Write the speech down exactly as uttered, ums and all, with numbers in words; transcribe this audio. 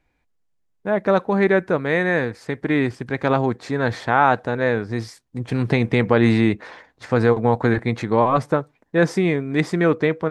É aquela correria também, né? Sempre, sempre aquela rotina chata, né? Às vezes a gente não tem tempo ali de, de fazer alguma coisa que a gente gosta. E assim, nesse meu tempo,